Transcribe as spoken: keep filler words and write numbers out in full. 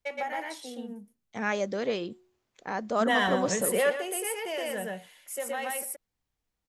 É baratinho. Ai, adorei. Adoro uma Não, promoção. eu tenho certeza que você vai